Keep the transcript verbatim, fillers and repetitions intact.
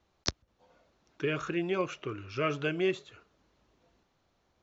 ты охренел что ли жажда мести